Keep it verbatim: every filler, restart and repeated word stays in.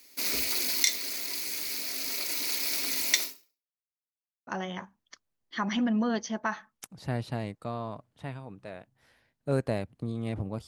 อะไรอะทำให้มันมืดใช่ปะใช่ใช่ก็ใช่ครับผมแต่เออแต่ยังไงผมก็